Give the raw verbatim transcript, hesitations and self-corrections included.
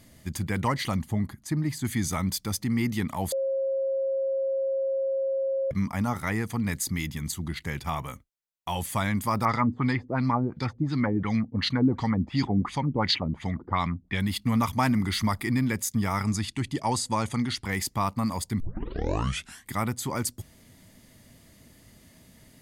Der Deutschlandfunk ziemlich suffisant, dass die Medienaufsicht einer Reihe von Netzmedien zugestellt habe. Auffallend war daran zunächst einmal, dass diese Meldung und schnelle Kommentierung vom Deutschlandfunk kam, der nicht nur nach meinem Geschmack in den letzten Jahren sich durch die Auswahl von Gesprächspartnern aus dem geradezu als